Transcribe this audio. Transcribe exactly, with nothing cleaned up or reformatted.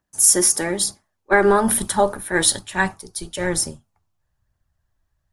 sisters were among photographers attracted to Jersey.